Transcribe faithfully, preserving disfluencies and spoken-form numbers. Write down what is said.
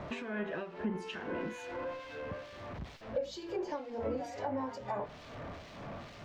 in charge of Prince Charming's. If she can tell me the least amount about